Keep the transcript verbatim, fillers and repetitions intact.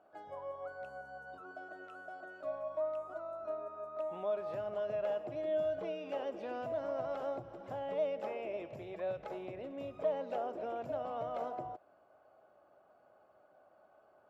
मोर जनगरातिर दिया जन हाय रे पिरतिर मिटा लगन।